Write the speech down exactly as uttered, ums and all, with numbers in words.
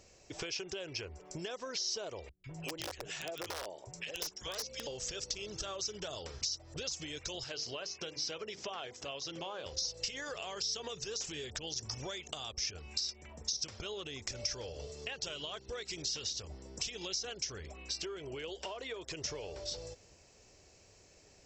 Efficient engine. Never settle when you can have it all and is priced below fifteen thousand dollars. This vehicle has less than seventy-five thousand miles. Here are some of this vehicle's great options: stability control, anti-lock braking system, keyless entry, steering wheel audio controls,